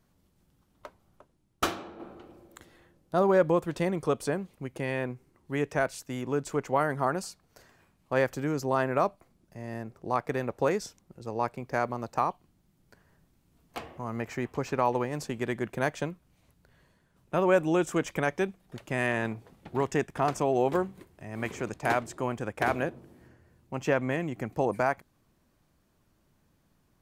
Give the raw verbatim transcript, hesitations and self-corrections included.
Now that we have both retaining clips in, we can reattach the lid switch wiring harness. All you have to do is line it up and lock it into place. There's a locking tab on the top. You want to make sure you push it all the way in so you get a good connection. Now that we have the lid switch connected, we can rotate the console over and make sure the tabs go into the cabinet. Once you have them in, you can pull it back